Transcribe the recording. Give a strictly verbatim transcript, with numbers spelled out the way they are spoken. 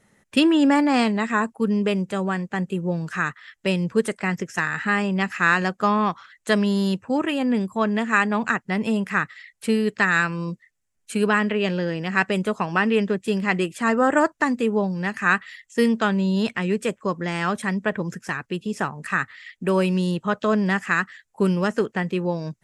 ที่มีแม่แนนนะคะคุณเบญจวรรณตันติวงศ์ค่ะเป็นผู้จัดการศึกษาให้นะคะแล้วก็จะมีผู้เรียนหนึ่งคนนะคะน้องอัดนั่นเองค่ะชื่อตามชื่อบ้านเรียนเลยนะคะเป็นเจ้าของบ้านเรียนตัวจริงค่ะเด็กชายวรสตันติวงศ์นะคะซึ่งตอนนี้อายุเจ็ดขวบแล้วชั้นประถมศึกษาปีที่สองค่ะโดยมีพ่อต้นนะคะคุณวสุตันติวงศ์